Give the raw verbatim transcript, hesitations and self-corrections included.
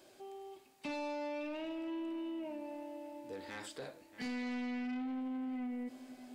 then half step.